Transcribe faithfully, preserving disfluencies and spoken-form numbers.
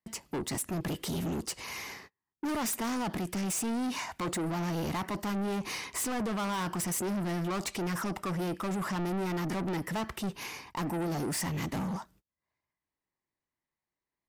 účastne prikývnuť. Nora stála pri Tajsii, počúvala jej rapotanie, sledovala, ako sa snehové vločky na chlopkoch jej kožucha menia na drobné kvapky a gúľajú sa nadol.